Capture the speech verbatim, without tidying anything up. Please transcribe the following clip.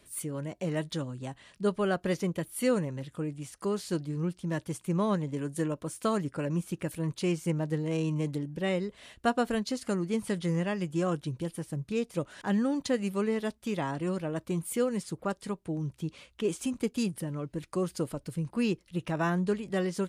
è la gioia. Dopo la presentazione mercoledì scorso di un'ultima testimone dello zelo apostolico, la mistica francese Madeleine Delbrel, Papa Francesco all'udienza generale di oggi in piazza San Pietro annuncia di voler attirare ora l'attenzione su quattro punti che sintetizzano il percorso fatto fin qui, ricavandoli dall'esortazione